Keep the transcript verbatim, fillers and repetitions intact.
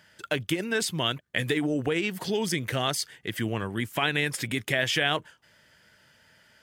again this month, and they will waive closing costs if you want to refinance to get cash out.